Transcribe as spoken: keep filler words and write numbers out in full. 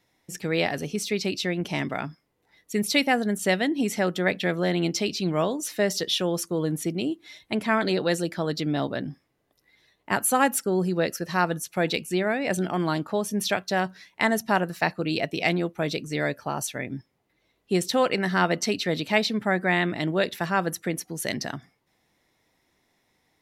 his career as a history teacher in Canberra. Since two thousand seven, he's held Director of Learning and Teaching roles, first at Shaw School in Sydney and currently at Wesley College in Melbourne. Outside school, he works with Harvard's Project Zero as an online course instructor and as part of the faculty at the annual Project Zero classroom. He has taught in the Harvard Teacher Education Program and worked for Harvard's Principal Centre.